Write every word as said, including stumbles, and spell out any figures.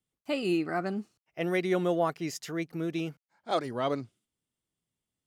Hey, Robin. And Radio Milwaukee's Tariq Moody. Howdy, Robin.